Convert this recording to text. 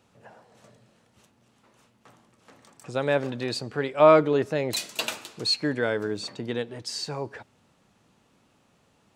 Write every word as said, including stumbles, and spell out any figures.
Because I'm having to do some pretty ugly things with screwdrivers to get it. It's so